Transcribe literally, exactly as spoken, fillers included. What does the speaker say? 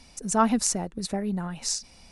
as I have said, was very nice.